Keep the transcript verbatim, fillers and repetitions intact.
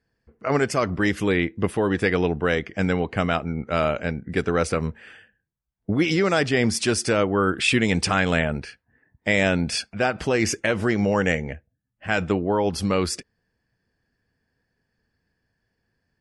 I want to talk briefly before we take a little break, and then we'll come out and uh and get the rest of them. We, you and I, James, just uh were shooting in Thailand, and that place every morning had the world's most